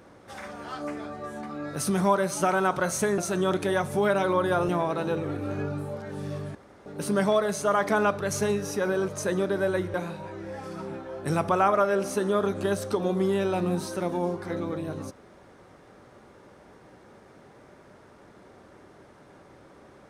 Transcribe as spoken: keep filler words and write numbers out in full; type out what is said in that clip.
Es mejor estar en la presencia, Señor, que allá afuera, gloria al Señor, aleluya. Es mejor estar acá en la presencia del Señor y de la deidad. En la palabra del Señor que es como miel a nuestra boca, gloria al Señor.